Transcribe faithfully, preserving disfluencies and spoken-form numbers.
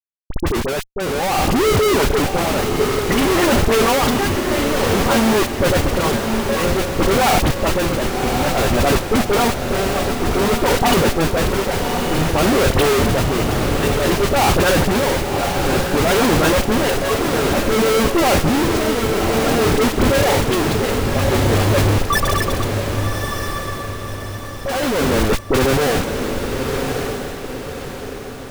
いただきたいのは、ビールを食い込まない。ビールっていうのは、反応いただきたい。それが、例えば、流れてくるから、それと、あるが公開するから、反応が同意だけ。それとか、ペナルティの、ドライブのマイナスで、そういう人は、ビールのドイツでを定義して、最後なんですけれども、